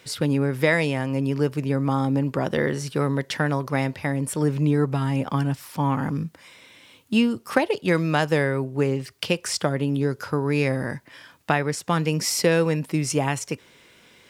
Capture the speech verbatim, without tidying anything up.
when you were very young and you lived with your mom and brothers, your maternal grandparents lived nearby on a farm. You credit your mother with kickstarting your career by responding so enthusiastic.